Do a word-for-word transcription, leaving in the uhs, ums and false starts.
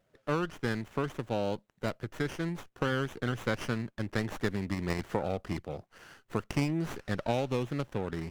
Urge then, first of all, that petitions, prayers, intercession, and thanksgiving be made for all people, for kings and all those in authority,